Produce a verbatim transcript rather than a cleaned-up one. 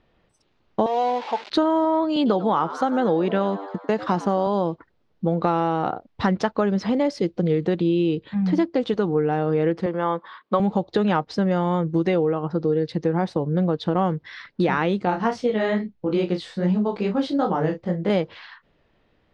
어 걱정이 너무 앞서면 오히려 그때 가서 뭔가 반짝거리면서 해낼 수 있던 일들이 음. 퇴색될지도 몰라요. 예를 들면 너무 걱정이 앞서면 무대에 올라가서 노래를 제대로 할 수 없는 것처럼 이 그쵸. 아이가 사실은 우리에게 주는 행복이 훨씬 더 많을 텐데